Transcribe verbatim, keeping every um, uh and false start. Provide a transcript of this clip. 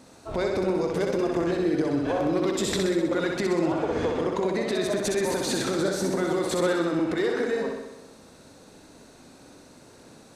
Поэтому вот в этом направлении идем. Многочисленным коллективом руководителей, специалистов сельскохозяйственного производства района мы приехали.